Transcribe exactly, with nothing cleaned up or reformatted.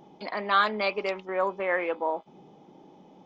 a non-negative real variable.